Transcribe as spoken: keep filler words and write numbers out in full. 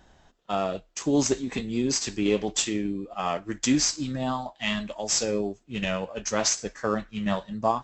uh, tools that you can use to be able to uh, reduce email and also, you know, address the current email inbox.